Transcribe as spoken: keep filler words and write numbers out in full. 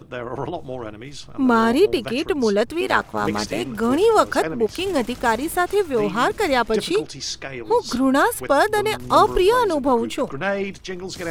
મારી ટિકિટ મુલતવી રાખવા માટે ઘણી વખત બુકિંગ અધિકારી સાથે વ્યવહાર કર્યા પછી હું ઘૃણાસ્પદ અને અપ્રિય અનુભવું છું.